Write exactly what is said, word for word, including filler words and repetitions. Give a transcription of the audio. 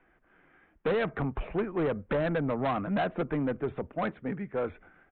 They have completely abandoned the run, and that's the thing that disappoints me because